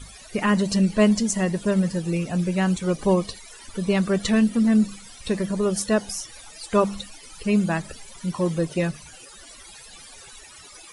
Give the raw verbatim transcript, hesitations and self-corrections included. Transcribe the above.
The adjutant bent his head affirmatively and began to report, but the Emperor turned from him, took a couple of steps, stopped, came back, and called Berthier.